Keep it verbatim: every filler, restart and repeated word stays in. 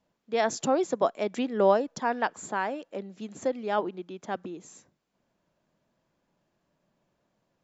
There are stories about Adrin Loi, Tan Lark Sye and Vincent Leow in the database